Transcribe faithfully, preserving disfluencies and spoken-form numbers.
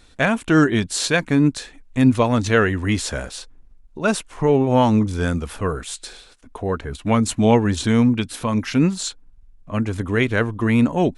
After its second involuntary recess, less prolonged than the first, the court has once more resumed its functions under the great evergreen oak.